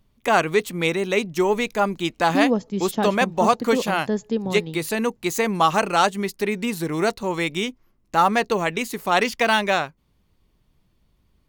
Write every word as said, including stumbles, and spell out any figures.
ਘਰ ਵਿੱਚ ਮੇਰੇ ਲਈ ਜੋ ਵੀ ਕੰਮ ਕੀਤਾ ਹੈ ਉਸ ਤੋਂ ਮੈਂ ਬਹੁਤ ਖੁਸ਼ ਹਾਂ। ਜੇ ਕਿਸੇ ਨੂੰ ਕਿਸੇ ਮਾਹਰ ਰਾਜ ਮਿਸਤਰੀ ਦੀ ਜ਼ਰੂਰਤ ਹੋਵੇਗੀ ਤਾਂ ਮੈਂ ਤੁਹਾਡੀ ਸਿਫ਼ਾਰਿਸ਼ ਕਰਾਂਗਾ।